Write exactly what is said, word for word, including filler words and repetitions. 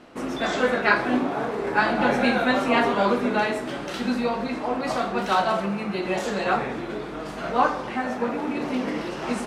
Special as a captain, and in terms of the influence he has on all of you guys, because you always always talk about Dada bringing in the aggressive era. What has, what do you think is